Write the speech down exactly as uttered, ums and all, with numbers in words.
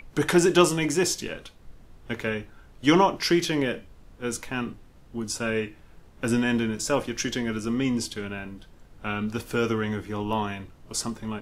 because it doesn't exist yet. Okay, you're not treating it, as Kant would say, as an end in itself. You're treating it as a means to an end, um, the furthering of your line, or something like